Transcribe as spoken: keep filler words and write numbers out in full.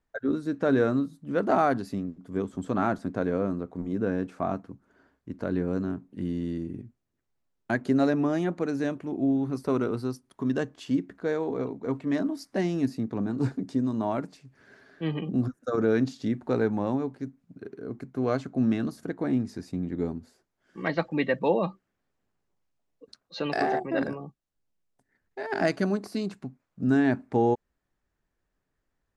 Vários italianos de verdade, assim, tu vê os funcionários são italianos, a comida é de fato italiana. E aqui na Alemanha, por exemplo, o restaurante, a comida típica é o, é o, é o que menos tem, assim, pelo menos aqui no norte. Uhum. Um restaurante típico alemão é o que, é o que tu acha com menos frequência, assim, digamos. Mas a comida é boa? Você não curte a comida alemã? É, é que é muito assim, tipo, né,